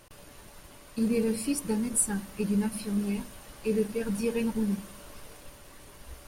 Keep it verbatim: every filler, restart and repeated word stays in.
Il est le fils d'un médecin et d'une infirmière et le père d'Irène Rounet.